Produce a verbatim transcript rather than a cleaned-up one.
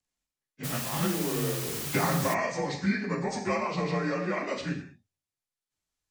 Jamen, var han jo... Øh, det har han været for at spikke, men hvorfor blander han sig så i alle de andre ting?